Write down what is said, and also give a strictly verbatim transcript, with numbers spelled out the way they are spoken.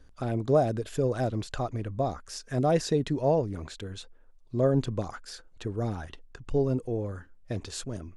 I am glad that Phil Adams taught me to box, and I say to all youngsters, learn to box, to ride, to pull an oar, and to swim.